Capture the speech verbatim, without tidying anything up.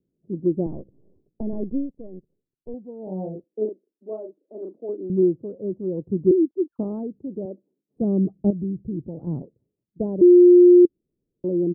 was out. And I do think overall it was an important move for Israel to do, to try to get some of these people out. That is really important.